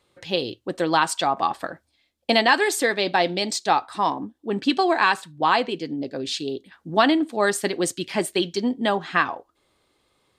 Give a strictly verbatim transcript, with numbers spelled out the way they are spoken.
pay with their last job offer. In another survey by Mint dot com, when people were asked why they didn't negotiate, one in four said it was because they didn't know how.